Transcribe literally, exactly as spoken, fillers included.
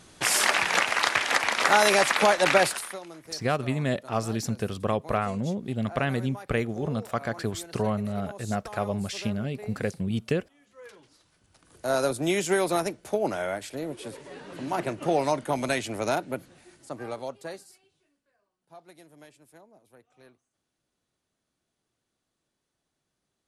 Сега да видим, аз дали съм те разбрал правилно и да направим един преговор на това как се е устроена една такава машина и конкретно ИТЕР. Uh, there was newsreels and I think porno actually, which is for Mike and Paul an odd combination for that, but some people have odd tastes. Public information film, that was very clearly.